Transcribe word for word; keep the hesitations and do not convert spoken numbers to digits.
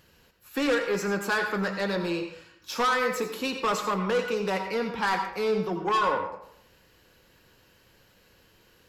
Fear is an attack from the enemy trying to keep us from making that impact in the world.